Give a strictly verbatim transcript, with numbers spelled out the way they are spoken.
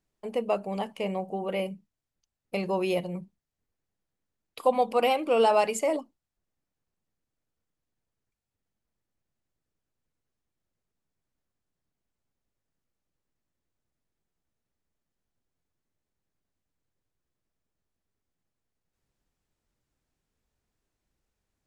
Antes vacunas que no cubre el gobierno, como por ejemplo la varicela.